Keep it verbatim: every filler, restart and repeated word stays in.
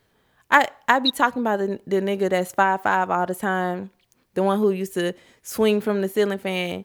I, I be talking about the, the nigga that's five five all the time. The one who used to swing from the ceiling fan.